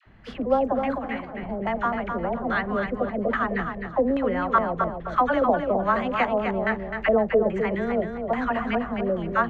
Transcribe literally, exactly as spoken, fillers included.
คิดว่าจะให้คนไทยแทนได้ป้าหมายถึงว่าทำงานเมืองที่คนไทยไม่ทันอ่ะเขามีอยู่แล้วอ่ะเขาก็เลยบอกว่าให้แกเอาเนี้ยไปลองเป็นดีไซเนอร์แล้วให้เขาทำให้ทำให้ดีป่ะ